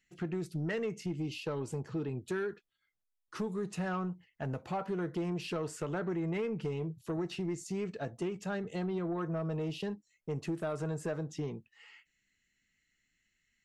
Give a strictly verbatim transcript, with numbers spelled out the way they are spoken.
produced many T V shows, including Dirt, Cougar Town, and the popular game show Celebrity Name Game, for which he received a Daytime Emmy Award nomination in two thousand seventeen.